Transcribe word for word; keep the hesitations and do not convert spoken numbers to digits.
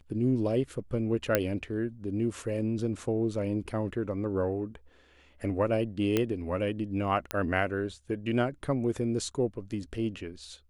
the new life upon which I entered, the new friends and foes I encountered on the road, and what I did and what I did not are matters that do not come within the scope of these pages.